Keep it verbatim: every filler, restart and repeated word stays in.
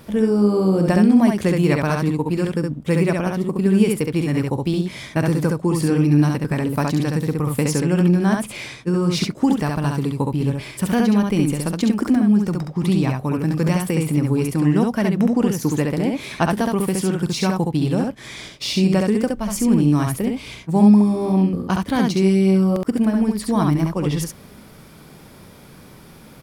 dar nu numai clădirea Palatului Copilor, clădirea Palatului Copilor este plină de copii, datorită cursurilor minunate pe care le facem, datorită profesorilor minunați și curtea Palatului Copilor. Să atragem atenția, să aducem cât mai multă bucurie acolo, pentru că de asta este nevoie. Este un loc care bucură sufletele, atât a profesorilor cât și a copiilor, și datorită pasiunii noastre vom atrage cât mai mulți oameni acolo.